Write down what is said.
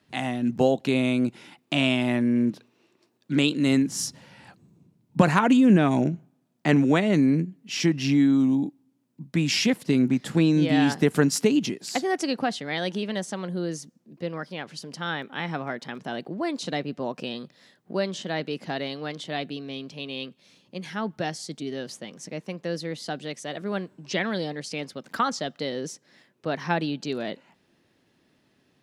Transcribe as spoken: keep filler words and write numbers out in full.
and bulking and maintenance. But how do you know, and when should you be shifting between yeah. these different stages? I think that's a good question, right? Like, even as someone who has been working out for some time, I have a hard time with that. Like, when should I be bulking? When should I be cutting? When should I be maintaining? And how best to do those things? Like, I think those are subjects that everyone generally understands what the concept is, but how do you do it?